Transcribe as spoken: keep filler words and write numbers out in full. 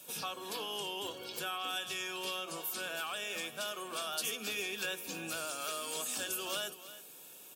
حروح تعالي وارفعيها الراس، جميلتنا وحلوة